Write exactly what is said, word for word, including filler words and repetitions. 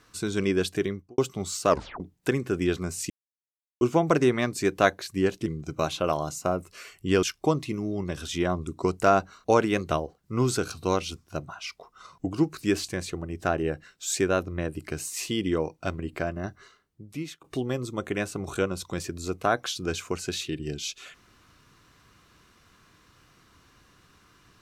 Nações Unidas ter imposto um cessar-fogo de trinta dias na Síria, os bombardeamentos e ataques de artilharia de Bashar al-Assad e eles continuam na região de Ghouta Oriental, nos arredores de Damasco. O Grupo de Assistência Humanitária Sociedade Médica Sírio-Americana diz que pelo menos uma criança morreu na sequência dos ataques das forças sírias.